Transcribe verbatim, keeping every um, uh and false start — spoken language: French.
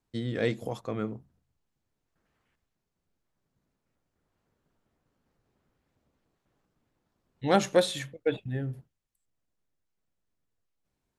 et à y croire quand même. Moi, je sais pas si je suis pas passionné.